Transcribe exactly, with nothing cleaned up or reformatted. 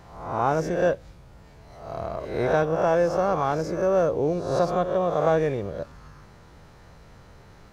මානසික ඒකාග්‍රතාවය සහ මානසිකව ඔවුන් උසස් මට්ටමක තබා ගැනීමට